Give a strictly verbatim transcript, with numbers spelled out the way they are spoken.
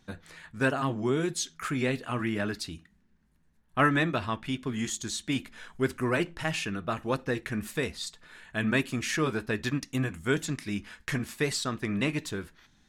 that our words create our reality. I remember how people used to speak with great passion about what they confessed and making sure that they didn't inadvertently confess something negative